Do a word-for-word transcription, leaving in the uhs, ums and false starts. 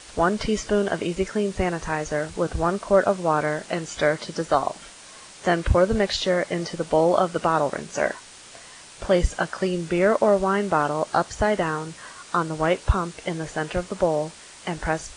one teaspoon of Easy Clean sanitizer with one quart of water and stir to dissolve. Then pour the mixture into the bowl of the bottle rinser. Place a clean beer or wine bottle upside down on the white pump in the center of the bowl and press